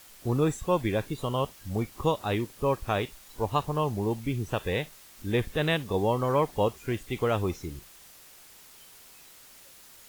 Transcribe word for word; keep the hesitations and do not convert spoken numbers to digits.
ঊনৈছশ বিৰাশী চনত মুখ্য আয়ুক্তৰ ঠাইত প্ৰশাসনৰ মুৰব্বী হিচাপে লেফটেনেণ্ট গভৰ্ণৰৰ পদ সৃষ্টি কৰা হৈছিল।